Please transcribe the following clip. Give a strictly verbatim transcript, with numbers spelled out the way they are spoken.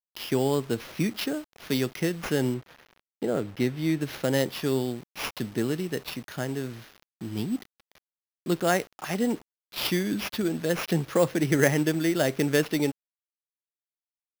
secure the future for your kids and, you know, give you the financial stability that you kind of need? Look, I, I didn't choose to invest in property randomly, like investing in